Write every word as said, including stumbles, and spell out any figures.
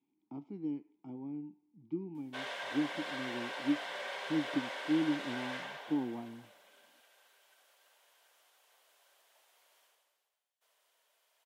After that, I want do my next graphic novel, which has been trailing around for a while.